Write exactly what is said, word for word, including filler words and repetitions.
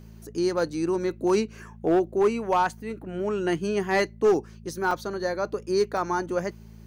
ए व जीरो में कोई वो कोई वास्तविक मूल नहीं है, तो इसमें ऑप्शन हो जाएगा तो ए का मान जो है